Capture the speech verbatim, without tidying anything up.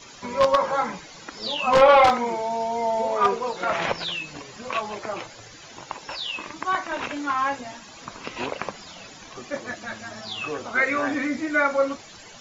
You're welcome. You are welcome. You are welcome. You are welcome. Good. Okay, you